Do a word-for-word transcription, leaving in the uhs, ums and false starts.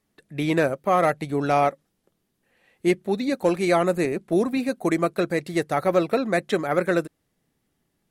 டீன பாராட்டியுள்ளார். இப்புதிய கொள்கையானது பூர்வீக குடிமக்கள் பற்றிய தகவல்கள் மற்றும் அவர்களது